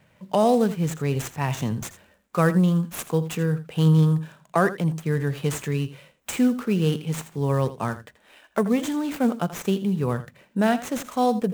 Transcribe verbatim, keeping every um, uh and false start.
all of his greatest passions, gardening, sculpture, painting, art and theater history, to create his floral art. Originally from upstate New York, Max has called the